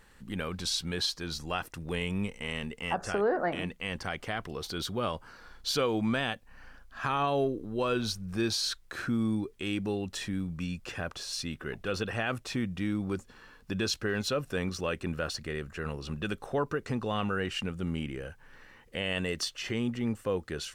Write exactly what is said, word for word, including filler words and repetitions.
you know, dismissed as left-wing and anti Absolutely. and anti-capitalist as well. So, Matt, how was this coup able to be kept secret? Does it have to do with the disappearance of things like investigative journalism? Did the corporate conglomeration of the media and its changing focus